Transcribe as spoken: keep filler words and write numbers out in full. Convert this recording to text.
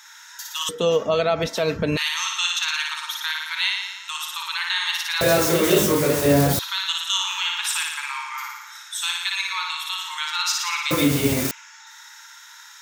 दोस्तों अगर आप इस चैनल पर नए हो तो चैनल को सब्सक्राइब करें। दोस्तों बिना टाइम वेस्ट करे शुरू करते हैं। दोस्तों हमको यहाँ पे स्वाइप करना होगा। स्वाइप करने के बाद दोस्तों थोड़ा सा स्क्रॉल कीजिए।